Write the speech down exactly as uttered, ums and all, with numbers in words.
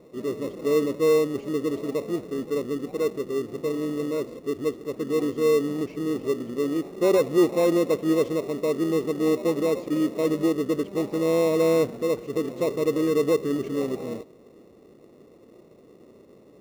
I to jest nasz cel, no to musimy zrobić te dwa punkty i teraz będzie praca, to jest zupełnie inny mecz, to jest mecz w kategorii, że musimy zrobić wynik. Teraz był fajny, taki właśnie na fantazji, można było pograć i fajnie byłoby zdobyć punkty, no ale teraz przychodzi czas na robienie roboty i musimy ją wykonać.